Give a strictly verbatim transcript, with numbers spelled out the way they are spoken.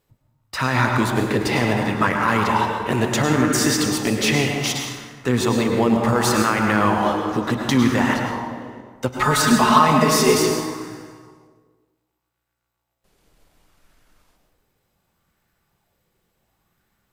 Taihaku's been contaminated by Ida, and the tournament system's been changed. There's only one person I know who could do that. The person behind this is...